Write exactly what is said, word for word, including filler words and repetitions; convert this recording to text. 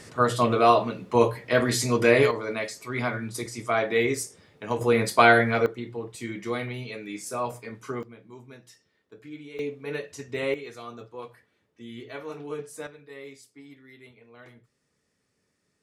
personal development book every single day over the next three hundred sixty-five days, and hopefully inspiring other people to join me in the self-improvement movement. The P D A Minute today is on the book, the Evelyn Wood seven-Day Speed Reading and Learning